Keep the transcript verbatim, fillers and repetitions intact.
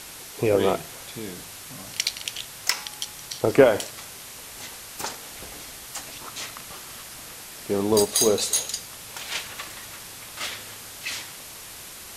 Yeah, Three, right. two, one. Okay. Give it a little twist.